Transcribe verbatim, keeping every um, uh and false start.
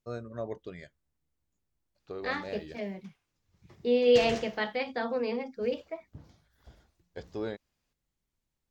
en una oportunidad. Estuve con Ah, qué ella. chévere. ¿Y en qué parte de Estados Unidos estuviste? Estuve